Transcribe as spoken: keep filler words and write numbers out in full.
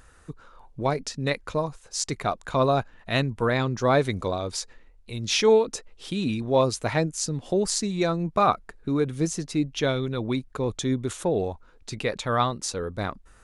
white neckcloth, stick-up collar, and brown driving gloves. In short, he was the handsome, horsey young buck who had visited Joan a week or two before to get her answer about